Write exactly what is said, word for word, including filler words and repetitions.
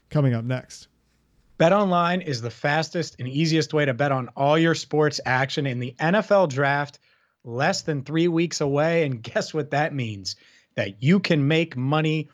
coming up next. BetOnline is the fastest and easiest way to bet on all your sports action in the N F L draft, less than three weeks away. And guess what that means? That you can make money